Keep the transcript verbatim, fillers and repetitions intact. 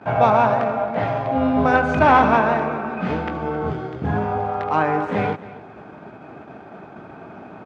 by my side. I think